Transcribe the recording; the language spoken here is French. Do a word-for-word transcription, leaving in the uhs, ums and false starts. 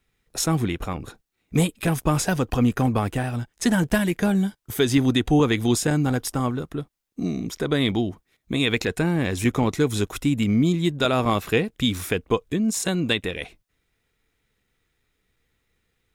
sans vous les prendre. Mais quand vous pensez à votre premier compte bancaire, tu sais, dans le temps à l'école, là, vous faisiez vos dépôts avec vos scènes dans la petite enveloppe. Là. Hum, c'était bien beau. Mais avec le temps, ce vieux compte-là vous a coûté des milliers de dollars en frais, puis vous ne faites pas une scène d'intérêt.